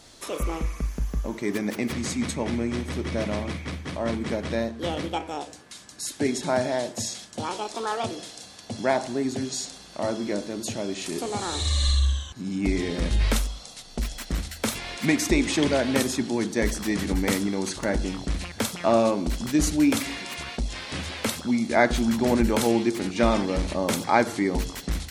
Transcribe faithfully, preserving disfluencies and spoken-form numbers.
His name. Okay, then the M P C twelve million, flip that on. Alright, we got that. Yeah, we got that. Space hi-hats. Yeah, I got them already. Wrapped lasers. Alright, we got that. Let's try this shit. Turn that on. Yeah. Mixtape show dot net. It's your boy Dex Digital, man. You know what's cracking. Um, this week, we actually going into a whole different genre, um, I feel.